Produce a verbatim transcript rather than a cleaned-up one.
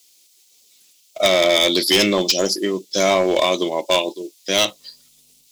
آه لفيينا ومش عارف ايه وبتاع، وقعدوا مع بعض وبتاع.